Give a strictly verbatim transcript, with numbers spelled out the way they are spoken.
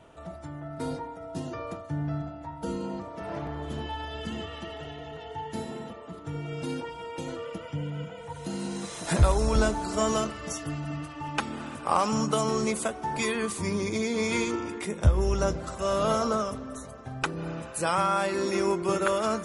قولك غلط عم ضلني فكر فيك، قولك غلط زعلني وبرد